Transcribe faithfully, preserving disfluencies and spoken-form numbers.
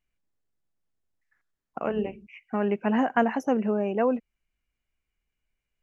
هقول لك هقول لك على على حسب الهواية. لو